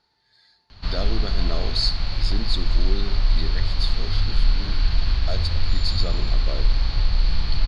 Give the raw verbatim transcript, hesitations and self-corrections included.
Darüber hinaus sind sowohl die Rechtsvorschriften als auch die Zusammenarbeit